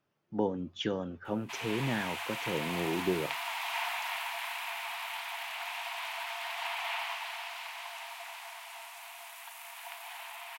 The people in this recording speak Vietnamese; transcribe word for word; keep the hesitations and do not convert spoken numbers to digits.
Bồn chồn không thế nào có thể ngủ được